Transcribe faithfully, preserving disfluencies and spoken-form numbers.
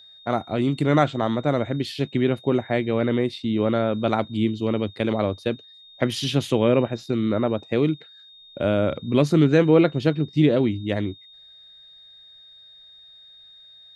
انا يمكن انا عشان عامه انا بحب الشاشه الكبيره في كل حاجه، وانا ماشي وانا بلعب جيمز وانا بتكلم على واتساب. بحب الشاشه الصغيره، بحس ان انا بتحاول. أه بلس ان زي ما بقول لك مشاكله كتير قوي يعني.